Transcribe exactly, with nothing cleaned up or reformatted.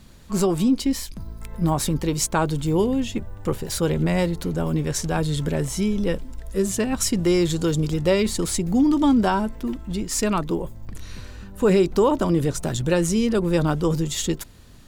Os ouvintes, nosso entrevistado de hoje, professor emérito da Universidade de Brasília, exerce desde dois mil e dez seu segundo mandato de senador. Foi reitor da Universidade de Brasília, governador do Distrito